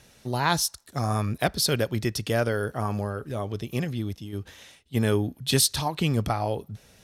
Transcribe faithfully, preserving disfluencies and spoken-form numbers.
last um, episode that we did together, um, or uh, with the interview with you, you know, just talking about